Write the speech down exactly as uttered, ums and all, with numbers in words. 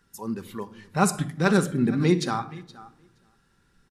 on the floor. That's that has been the major